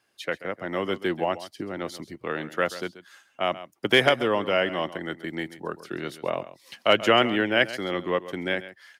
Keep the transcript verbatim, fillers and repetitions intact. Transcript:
check it up. I know that they want to. I know some people are interested, um, but they have their own Diagnolon thing that they need to work through as well. Uh, John, you're next, and then I'll go up to Nick.